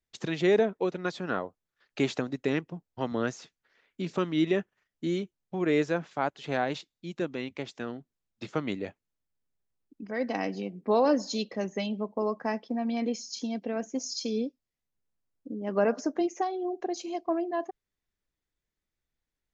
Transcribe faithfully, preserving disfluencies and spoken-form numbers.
estrangeira, outra nacional. Questão de tempo, romance e família e pureza, fatos reais e também questão de família. Verdade. Boas dicas, hein? Vou colocar aqui na minha listinha para eu assistir. E agora eu preciso pensar em um para te recomendar também.